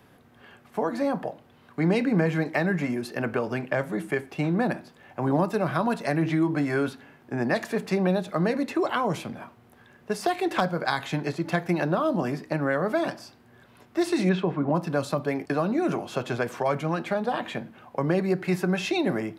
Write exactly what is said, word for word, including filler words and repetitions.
For example, we may be measuring energy use in a building every fifteen minutes, and we want to know how much energy will be used in the next fifteen minutes or maybe two hours from now. The second type of action is detecting anomalies and rare events. This is useful if we want to know something is unusual, such as a fraudulent transaction, or maybe a piece of machinery